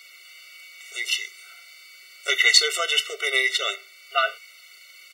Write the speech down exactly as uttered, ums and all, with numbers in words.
Thank you. Okay, so if I just pop in any time? No.